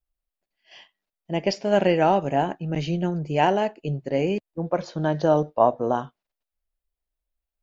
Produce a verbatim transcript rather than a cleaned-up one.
En aquesta darrera obra imagina un diàleg entre ell i un personatge del poble.